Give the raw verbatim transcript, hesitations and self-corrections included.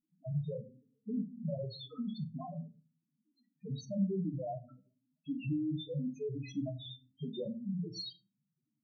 And so, this was crucified to send you back to Jews and Jewishness to Gentiles.